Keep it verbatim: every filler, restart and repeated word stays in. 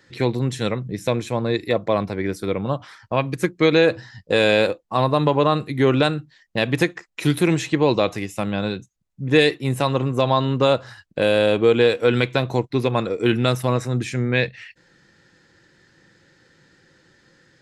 olduğunu düşünüyorum. İslam düşmanlığı yapmadan tabii ki de söylüyorum bunu. Ama bir tık böyle e, anadan babadan görülen, yani bir tık kültürmüş gibi oldu artık İslam yani. Bir de insanların zamanında e, böyle ölmekten korktuğu zaman ölümden sonrasını düşünme